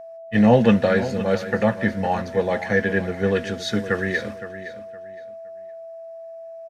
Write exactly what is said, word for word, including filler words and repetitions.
In olden days, the most productive mines were located in the village of Sukaria.